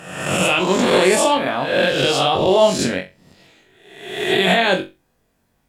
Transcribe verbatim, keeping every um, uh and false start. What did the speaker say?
Somehow it belonged to me. It had